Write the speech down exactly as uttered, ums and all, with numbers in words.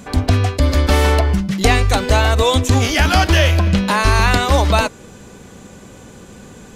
Le han cantado chu. ¿Y a dónde? A Opa.